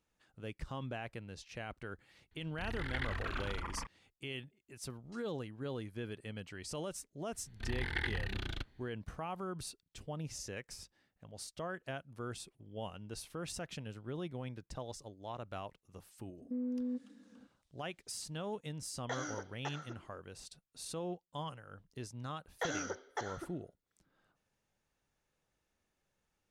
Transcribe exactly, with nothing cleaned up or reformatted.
They come back in this chapter in rather memorable ways. It, it's a really, really vivid imagery. So let's let's dig in. We're in Proverbs twenty-six, and we'll start at verse one. This first section is really going to tell us a lot about the fool. Like snow in summer or rain in harvest, so honor is not fitting for a fool.